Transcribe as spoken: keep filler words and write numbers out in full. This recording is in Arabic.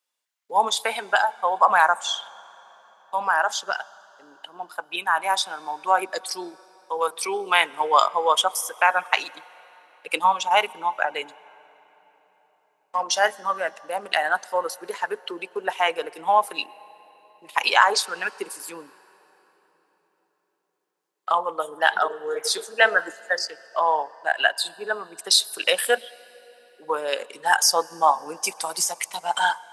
وهو مش فاهم بقى، هو بقى ما يعرفش هو ما يعرفش بقى إن هم مخبيين عليه عشان الموضوع يبقى ترو. هو ترو مان، هو هو شخص فعلا حقيقي، لكن هو مش عارف ان هو في اعلاني. هو مش عارف ان هو بيع- بيعمل اعلانات خالص، ودي حبيبته ودي كل حاجه، لكن هو في ال- في الحقيقه عايش في برنامج تلفزيوني. اه والله. لا، او تشوفيه لما بيكتشف اه لا لا تشوفيه لما بيكتشف في الاخر، ولا صدمه وانتي بتقعدي ساكته بقى.